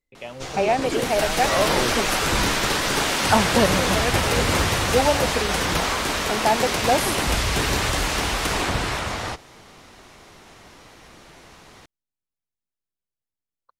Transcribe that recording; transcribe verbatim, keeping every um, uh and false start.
هيعمل ايه؟ هيرجعك جوه العشرين. انت عندك بلس